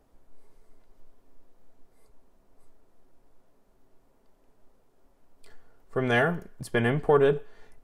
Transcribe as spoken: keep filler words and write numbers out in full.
From there, it's been imported